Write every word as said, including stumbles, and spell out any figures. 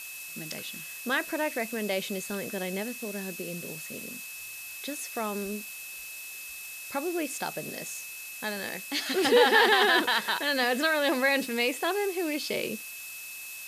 recommendation? My product recommendation is something that I never thought I would be endorsing. Just from probably stubbornness. I don't know. I don't know. It's not really on brand for me. Stubborn? Who is she?